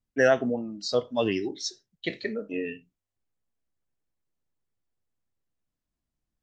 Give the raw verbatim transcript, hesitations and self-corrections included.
le da como un sabor como agridulce. ¿Qué, qué es lo que...?